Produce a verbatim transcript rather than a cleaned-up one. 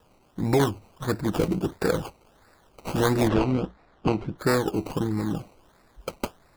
Bon, répliqua le docteur, bien des hommes ont eu peur au premier moment.